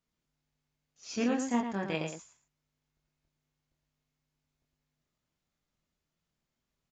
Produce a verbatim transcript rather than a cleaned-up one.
城里です。